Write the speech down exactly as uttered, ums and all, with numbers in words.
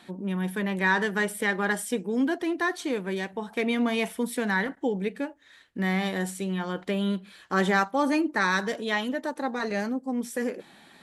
minha mãe foi negada, vai ser agora a segunda tentativa, e é porque minha mãe é funcionária pública, né? Assim, ela tem, ela já é aposentada e ainda está trabalhando como ser,